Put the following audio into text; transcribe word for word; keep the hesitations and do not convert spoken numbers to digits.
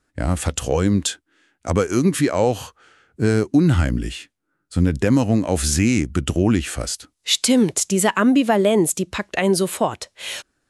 ja, verträumt, aber irgendwie auch äh, unheimlich. So eine Dämmerung auf See, bedrohlich fast. Stimmt, diese Ambivalenz, die packt einen sofort.